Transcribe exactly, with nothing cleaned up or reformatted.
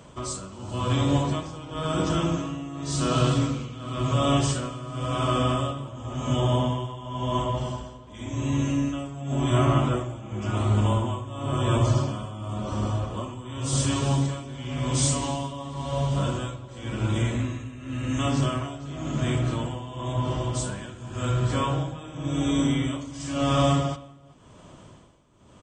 سنقرئك فلا تنسى إلا ما شاء الله إنه يعلم الجهر وما يخفى ونيسرك باليسرى فذكر إن نفعت الذكرى سيذكر من يخشى